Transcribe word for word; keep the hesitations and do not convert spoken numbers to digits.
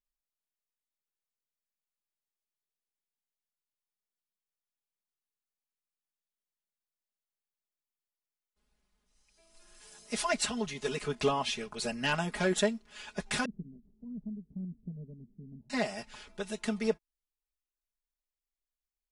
If I told you the liquid glass shield was a nano coating, a coating that's five hundred times thinner than a human hair, but that can be a